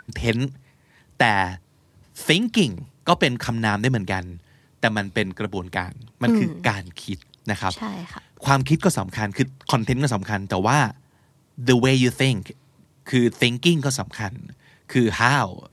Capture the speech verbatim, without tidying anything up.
tense แต่ thinking ก็เป็นคำนามได้เหมือนกันแต่มันเป็นกระบวนการมันคือการคิดนะครับใช่ค่ะความคิดก็สำคัญคือ content ก็สำคัญแต่ว่า the way you think คือ thinking ก็สำคัญคือ how